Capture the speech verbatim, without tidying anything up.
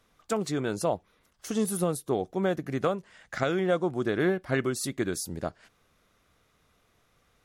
정 지으면서 추신수 선수도 꿈에 그리던 가을 야구 무대를 밟을 수 있게 됐습니다.